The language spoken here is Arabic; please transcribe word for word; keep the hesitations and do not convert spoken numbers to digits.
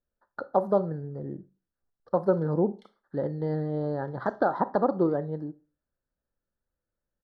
افضل من ال... افضل من الهروب، لان يعني حتى حتى برضو يعني